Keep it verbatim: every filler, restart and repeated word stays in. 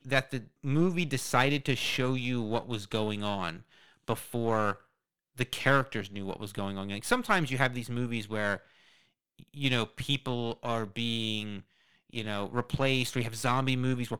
that the movie decided to show you what was going on before the characters knew what was going on. Like sometimes you have these movies where, you know, people are being, you know, replaced, or you have zombie movies where